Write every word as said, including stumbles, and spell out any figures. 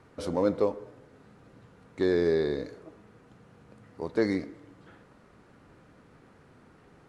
En su momento que Otegi